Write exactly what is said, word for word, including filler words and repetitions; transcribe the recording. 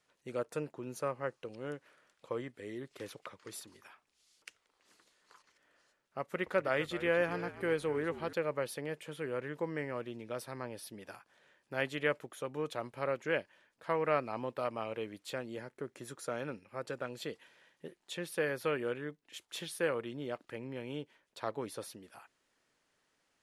이 같은 군사 활동을 거의 매일 계속하고 있습니다. 아프리카 나이지리아의 한 학교에서 오일 화재가 발생해 최소 열일곱 명의 어린이가 사망했습니다. 나이지리아 북서부 잠파라주의 카우라 나모다 마을에 위치한 이 학교 기숙사에는 화재 당시 칠 세에서 십칠 세 어린이 약 백 명이 자고 있었습니다.